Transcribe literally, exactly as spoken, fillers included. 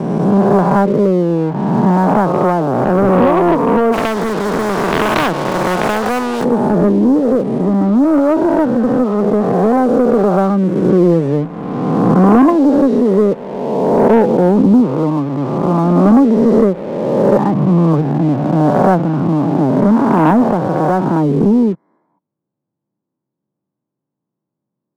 Harley Safwan אבל לי זה מעניין לראות אותך יכולה לעשות את הדבר המקצועי הזה. אני לא מרגישה שזה או-או, לי לא מרגישה, אני לא מרגישה ש... אני עכשיו אנחנו לא נעל כך, חדש מה היא